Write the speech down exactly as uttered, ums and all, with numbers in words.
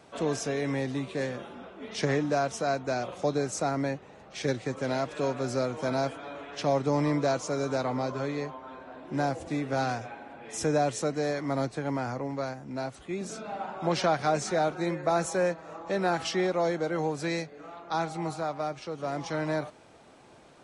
توسعه ملی که چهل درصد در خود سهم شرکت نفت و وزارت نفت، چهارده و نیم درصد درآمدهای نفتی و سه درصد مناطق محروم و نفتخیز مشخص کردیم. بحث نقشه راهی برای حوزه ارز مصوب شد و همچنین